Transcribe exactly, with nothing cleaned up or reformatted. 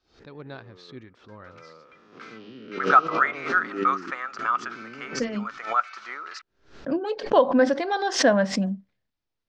That would not have suited Florence. We've got the radiator and both fans mounted in the case. The Sei. only thing left to do is Muito pouco, mas eu tenho uma noção, assim.